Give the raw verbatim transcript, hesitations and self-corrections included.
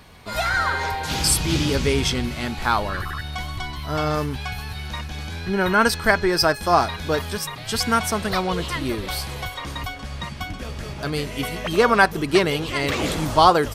speedy evasion and power. Um, you know, not as crappy as I thought, but just just not something I wanted to use. I mean, if you, you get one at the beginning, and if you bother